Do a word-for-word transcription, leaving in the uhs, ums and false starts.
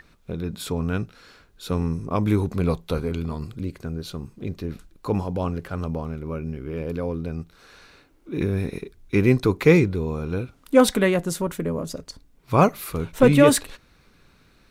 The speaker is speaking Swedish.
eller sonen, som ja, blir ihop med Lotta eller någon liknande som inte kommer ha barn eller kan ha barn eller vad det nu är, eller åldern. Är det inte okej okay då, eller? Jag skulle ha jättesvårt för det oavsett. Varför? För att jag sk-